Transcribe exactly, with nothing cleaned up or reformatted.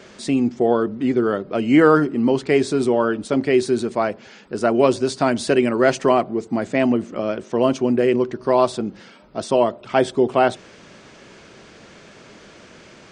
Seen for either a, a year in most cases, or in some cases, if I, as I was this time, sitting in a restaurant with my family uh, for lunch one day and looked across and I saw a high school class.